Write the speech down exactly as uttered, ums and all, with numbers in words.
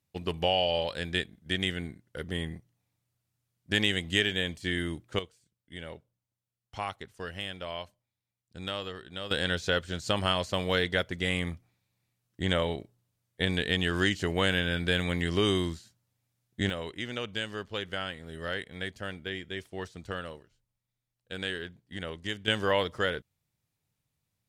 the ball and didn't, didn't even, I mean, didn't even get it into Cook's, you know, pocket for a handoff. Another, another interception. Somehow, some way got the game, you know, in the, in your reach of winning. And then when you lose, you know, even though Denver played valiantly, right, and they turned, they they forced some turnovers, and they, you know, give Denver all the credit.